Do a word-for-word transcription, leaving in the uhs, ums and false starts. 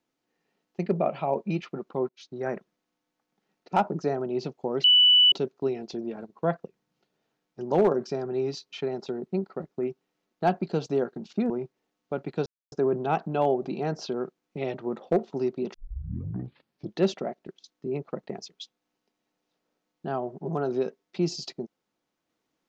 Think about how each would approach the item. Top examinees, of course, typically answer the item correctly. And lower examinees should answer it incorrectly, not because they are confused, but because they would not know the answer and would hopefully be the distractors, the incorrect answers. Now, one of the pieces to consider